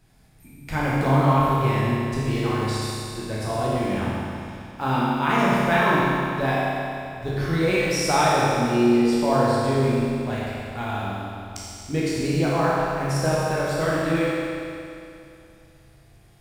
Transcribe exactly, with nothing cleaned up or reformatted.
kind of gone off again to be an artist. That's all I do now. Um, I have found that the creative side of me, as far as doing like um, mixed media art and stuff that I've started doing,